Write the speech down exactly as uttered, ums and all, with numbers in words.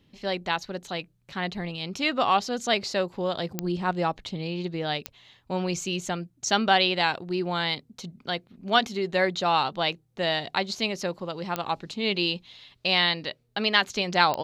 I feel like that's what it's like kind of turning into. But also it's like so cool that like we have the opportunity to be like, when we see some somebody that we want to like want to do their job, like the I just think it's so cool that we have an opportunity. And I mean, that stands out